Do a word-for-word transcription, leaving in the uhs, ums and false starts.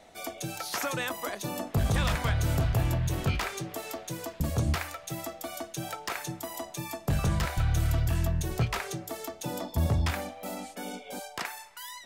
So damn fresh, hella fresh.